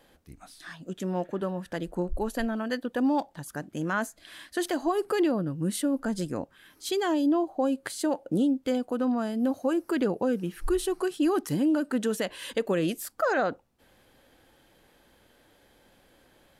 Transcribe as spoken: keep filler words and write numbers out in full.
ています。はい、うちも子どもふたり高校生なのでとても助かっています。そして保育料の無償化事業、市内の保育所、認定こども園の保育料及び復職費を全額助成。え、これいつから